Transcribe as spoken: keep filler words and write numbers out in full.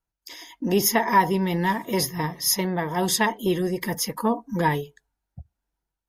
Giza adimena ez da zenbait gauza irudikatzeko gai.